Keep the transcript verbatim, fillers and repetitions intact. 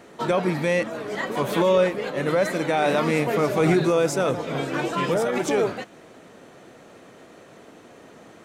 Dope event for Floyd and the rest of the guys. I mean, for, for Hublot itself. What's up with you?